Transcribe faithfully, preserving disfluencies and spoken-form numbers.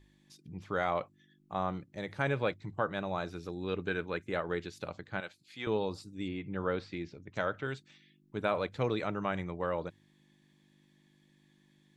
and throughout. Um, and it kind of like compartmentalizes a little bit of like the outrageous stuff. It kind of fuels the neuroses of the characters without like totally undermining the world.